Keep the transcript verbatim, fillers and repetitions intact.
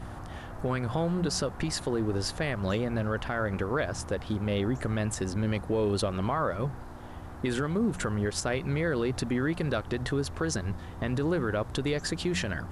going home to sup peacefully with his family and then retiring to rest that he may recommence his mimic woes on the morrow, is removed from your sight merely to be reconducted to his prison and delivered up to the executioner.